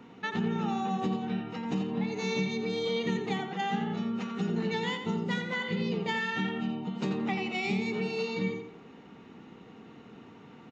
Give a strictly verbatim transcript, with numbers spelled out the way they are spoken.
Ay de mí, ¿dónde habrá? ¿Dónde habrá cosa más linda? Ay de mí.